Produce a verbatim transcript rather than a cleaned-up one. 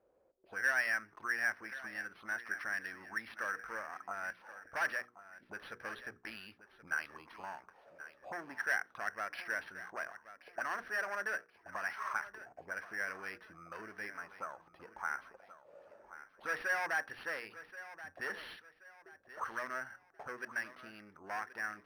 So here I am, three and a half weeks from the end of the semester, trying to restart a pro uh, project that's supposed to be nine weeks long. Holy crap, talk about stress and flail. And honestly, I don't want to do it, but I have to. I've got to figure out a way to motivate myself to get past it. So I say all that to say, this Corona, COVID nineteen, lockdown,